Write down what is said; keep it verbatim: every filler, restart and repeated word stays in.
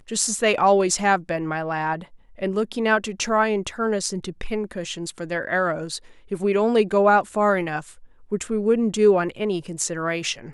just as they always have been, my lad, and looking out to try and turn us into pincushions for their arrows if we'd only go out far enough, which we wouldn't do on any consideration.